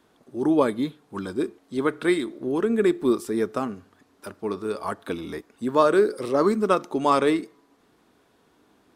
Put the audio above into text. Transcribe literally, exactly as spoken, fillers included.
உருவாகி உள்ளது. இவற்றை ஒருங்கிணைப்பு செய்யத்தான் தற்பொழுது ஆட்கள் இல்லை. இவ்வாறு ரவீந்திரநாத் குமாரை